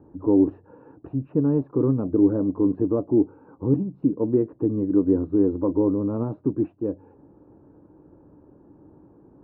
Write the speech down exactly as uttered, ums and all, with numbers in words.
Kouř. Příčina je skoro na druhém konci vlaku. Hořící objekt někdo vyhazuje z vagónu na nástupiště.